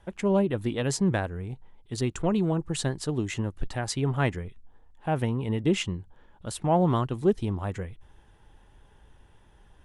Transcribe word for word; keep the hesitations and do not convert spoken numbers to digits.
Electrolyte of the Edison battery is a twenty-one percent solution of potassium hydrate, having, in addition, a small amount of lithium hydrate.